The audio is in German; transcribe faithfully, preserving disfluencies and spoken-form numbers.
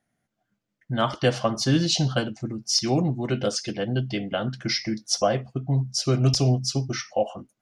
Nach der Französischen Revolution wurde das Gelände dem Landgestüt Zweibrücken zur Nutzung zugesprochen.